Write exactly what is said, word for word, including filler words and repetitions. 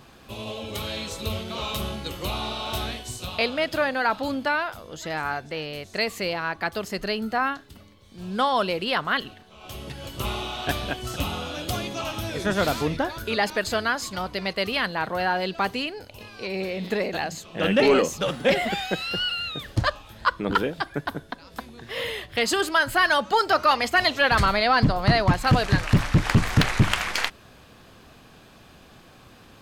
El metro en hora punta, o sea, de trece a catorce treinta, no olería mal. ¿Eso es hora punta? Y las personas no te meterían la rueda del patín eh, entre las... ¿Dónde? ¿Dónde? No sé. jesús manzano punto com está en el programa. Me levanto, me da igual, salgo de plano.